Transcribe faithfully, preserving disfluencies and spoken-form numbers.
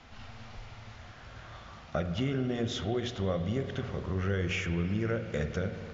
Отдельные свойства объектов окружающего мира – это